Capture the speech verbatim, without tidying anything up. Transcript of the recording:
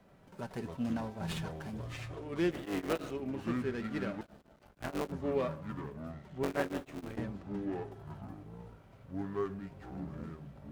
batari kumwe nabo bashakanye. Urebye ibibazo umushoferi agira hano kuba bona n'icyuhembo bona n'icyuhembo